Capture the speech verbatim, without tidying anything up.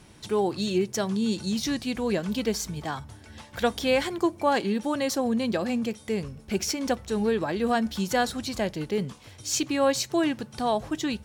로 이 일정이 이 주 뒤로 연기됐습니다. 그렇게 한국과 일본에서 오는 여행객 등 백신 접종을 완료한 비자 소지자들은 십이월 십오일부터 호주